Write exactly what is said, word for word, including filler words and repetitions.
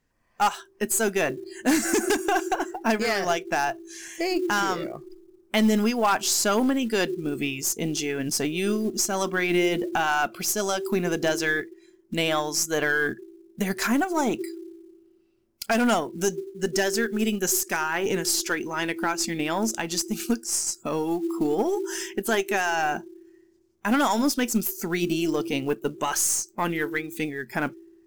Ah, oh, it's so good. I really yeah. like that. Thank um, you. And then we watched so many good movies in June. So you celebrated uh, Priscilla, Queen of the Desert, Nails that are, they're kind of like, I don't know, the, the desert meeting the sky in a straight line across your nails. I just think looks so cool. It's like, uh, I don't know, almost makes them three D looking with the bus on your ring finger kind of